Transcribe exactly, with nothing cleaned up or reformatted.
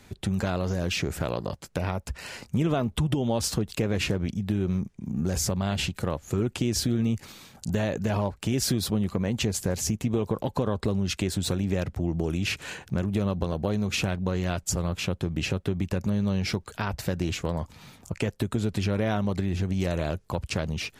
előttünk áll az első feladat. Tehát nyilván tudom azt, hogy kevesebb időm lesz a másikra fölkészülni, de, de ha készülsz mondjuk a Manchester Cityből, akkor akaratlanul is készülsz a Liverpoolból is, mert ugyanabban a bajnokságban játszanak, stb. stb. Tehát nagyon-nagyon sok átfedés van a, a kettő között, és a Real Madrid és a Villarreal kapcsán is